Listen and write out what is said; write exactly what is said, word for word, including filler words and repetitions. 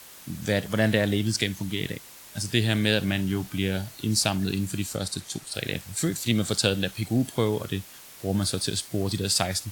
hvad, hvordan det er, at labelskaben fungerer i dag. Altså det her med, at man jo bliver indsamlet inden for de første to til tre dage for født, fordi man får taget den der P K U-prøve, og det bruger man så til at spore de der seksten